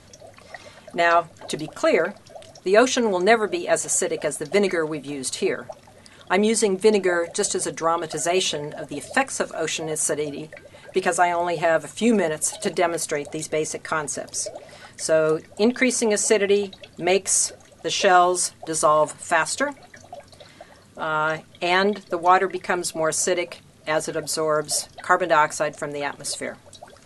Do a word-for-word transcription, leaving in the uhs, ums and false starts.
Now, to be clear, the ocean will never be as acidic as the vinegar we've used here. I'm using vinegar just as a dramatization of the effects of ocean acidity because I only have a few minutes to demonstrate these basic concepts. So increasing acidity makes the shells dissolve faster, uh, and the water becomes more acidic as it absorbs carbon dioxide from the atmosphere.